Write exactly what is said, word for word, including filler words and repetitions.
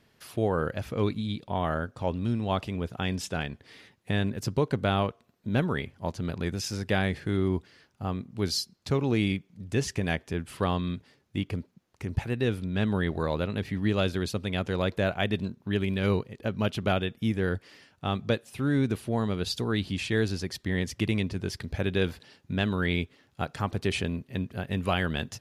four, F O E R, called Moonwalking with Einstein. And it's a book about memory, ultimately. This is a guy who um, was totally disconnected from the com- competitive memory world. I don't know if you realize there was something out there like that. I didn't really know much about it either. Um, but through the form of a story, he shares his experience getting into this competitive memory uh, competition and, uh, environment.